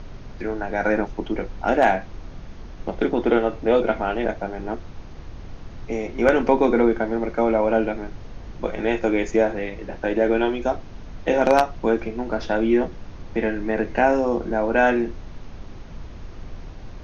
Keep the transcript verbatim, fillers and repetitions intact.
tener una carrera en un futuro. Ahora, construir futuro de otras maneras también, ¿no? Eh, igual un poco creo que cambió el mercado laboral también. En esto que decías de la estabilidad económica, es verdad, puede que nunca haya habido, pero el mercado laboral